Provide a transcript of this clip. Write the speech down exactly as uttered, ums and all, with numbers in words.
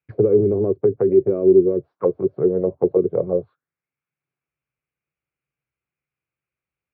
Ist da irgendwie noch ein Aspekt bei G T A, wo du sagst, das ist irgendwie noch was deutlich anders?